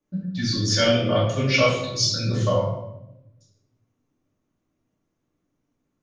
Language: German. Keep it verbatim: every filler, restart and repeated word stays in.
Die soziale Marktwirtschaft ist in Gefahr.